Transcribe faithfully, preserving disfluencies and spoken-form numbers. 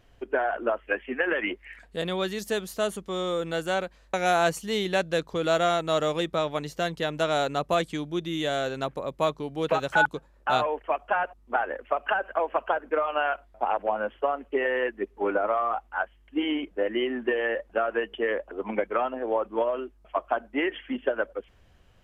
ته لاسرسی نه لري. یعنی وزیر صاحب ستاسو په نظر هغه اصلي علت د کولرا ناروغي په افغانستان کې همدغه ناپاکي اوبه دي یا ناپاک اوبو ته د خلکو او فقط بله فقط او فقط ګرانه په افغانستان کې د کولرا اصلي دلیل دا ده چې زموږ ګران هیوادوال فقط دېرش فیصد